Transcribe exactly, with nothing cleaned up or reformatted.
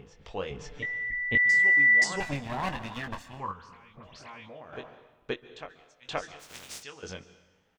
plays. This is what we wanted. This is what we wanted the year before. Sign more. But, but tar- target still isn't